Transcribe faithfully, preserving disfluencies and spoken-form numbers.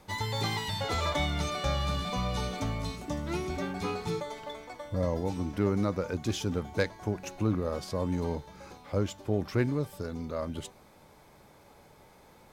Well, welcome to another edition of Back Porch Bluegrass. I'm your host, Paul Trenwith, and I'm just